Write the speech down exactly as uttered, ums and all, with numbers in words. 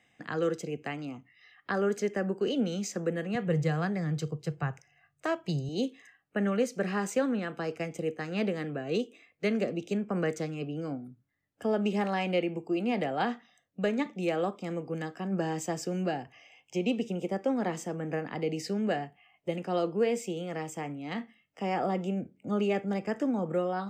alur ceritanya. Alur cerita buku ini sebenarnya berjalan dengan cukup cepat. Tapi penulis berhasil menyampaikan ceritanya dengan baik dan gak bikin pembacanya bingung. Kelebihan lain dari buku ini adalah banyak dialog yang menggunakan bahasa Sumba. Jadi bikin kita tuh ngerasa beneran ada di Sumba. Dan kalau gue sih ngerasanya kayak lagi ngelihat mereka tuh ngobrol